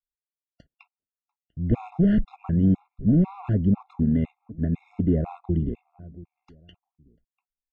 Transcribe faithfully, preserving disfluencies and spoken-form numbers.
Gani ni agimune na nidi ya kulile.